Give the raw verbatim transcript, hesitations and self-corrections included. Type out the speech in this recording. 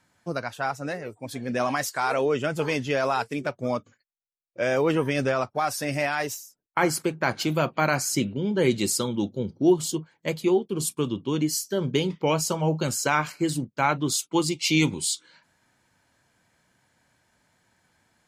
da cachaça, né? Eu consigo vender ela mais cara hoje. Antes eu vendia ela a trinta conto. É, hoje eu vendo ela quase cem reais. A expectativa para a segunda edição do concurso é que outros produtores também possam alcançar resultados positivos.